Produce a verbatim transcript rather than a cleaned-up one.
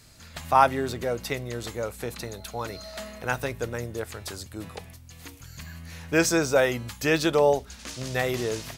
five years ago, ten years ago, fifteen and twenty. And I think the main difference is Google. This is a digital native